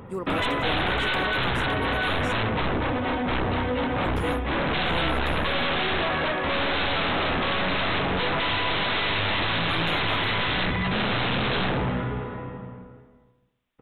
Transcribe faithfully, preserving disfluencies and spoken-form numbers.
julkaistui vuonna kaksituhattakaksikymmentäviisi.